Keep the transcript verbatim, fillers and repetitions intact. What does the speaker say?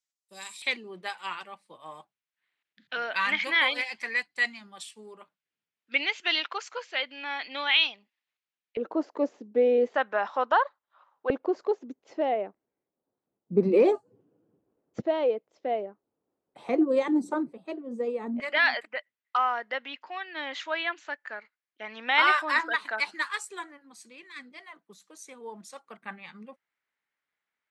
فحلو ده أعرفه آه. آه، نحن عندكم عن... إيه أكلات تانية مشهورة؟ بالنسبة للكسكس عندنا نوعين، الكسكس بسبع خضر والكسكس بالتفاية. بالإيه؟ تفاية تفاية حلو، يعني صنف حلو زي عندنا ده, ده آه ده بيكون شوية مسكر، يعني مالح آه ومسكر. إحنا أصلا المصريين عندنا الكسكسي هو مسكر، كانوا يعملوه